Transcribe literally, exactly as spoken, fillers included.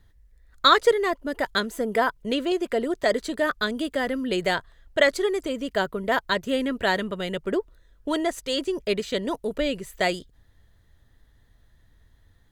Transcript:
ఆచరణాత్మక అంశంగా, నివేదికలు తరచుగా అంగీకారం లేదా ప్రచురణ తేదీ కాకుండా అధ్యయనం ప్రారంభమైనప్పుడు ఉన్న స్టేజింగ్ ఎడిషన్ను ఉపయోగిస్తాయి.